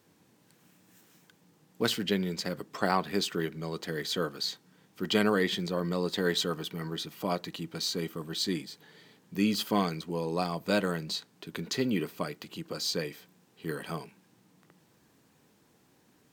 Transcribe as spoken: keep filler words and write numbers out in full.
West Virginians have a proud history of military service. For generations, our military service members have fought to keep us safe overseas. These funds will allow veterans to continue to fight to keep us safe here at home.